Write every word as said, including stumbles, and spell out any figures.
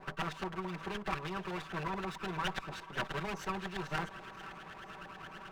tratar sobre o enfrentamento aos fenômenos climáticos e a prevenção de desastres.